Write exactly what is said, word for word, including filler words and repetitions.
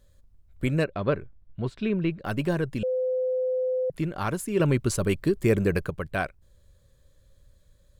பின்னர் அவர் முஸ்லீம் லீக் அதிகாரத்தில் இருந்த அரசியலமைப்பு சபைக்கு தேர்ந்தெடுக்கப்பட்டார்.